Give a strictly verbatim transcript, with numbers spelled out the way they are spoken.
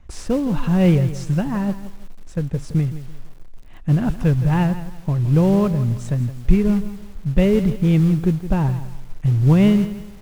"So high as that," said the smith. And after that our Lord and Saint Peter bade him good-bye, and went